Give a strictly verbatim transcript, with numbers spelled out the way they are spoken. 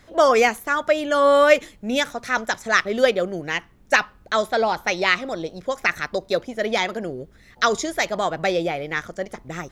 โบอย่าเศร้าไปเลยเนี่ยเขาทำจับฉลากเรื่อยๆเดี๋ยวหนูนะจับเอาสลอดใส่ยาให้หมดเลยอีพวกสาขาโตเกียวพี่จะได้ย้ายมากับหนูเอาชื่อใส่กระบอกแบบใบใหญ่ๆเลยนะเขาจะได้จับได้